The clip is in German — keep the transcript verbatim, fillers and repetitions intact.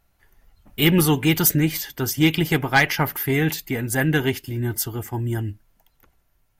Ebenso geht es nicht, dass jegliche Bereitschaft fehlt, die Entsenderichtlinie zu reformieren.